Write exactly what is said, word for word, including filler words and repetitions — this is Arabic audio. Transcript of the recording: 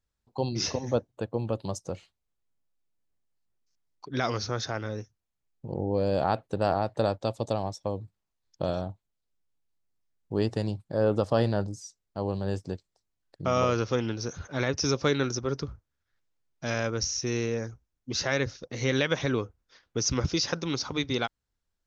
كوم كومبات كومبات ماستر. لا، ما سمعتش عنها دي. وقعدت لا قعدت لعبتها فترة مع أصحابي. ف وإيه تاني؟ ذا فاينلز أول ما نزلت كانت اه، ذا برضه. فاينلز انا لعبت ذا فاينلز برضو. آه بس آه، مش عارف، هي اللعبة حلوة بس ما فيش حد من اصحابي بيلعب.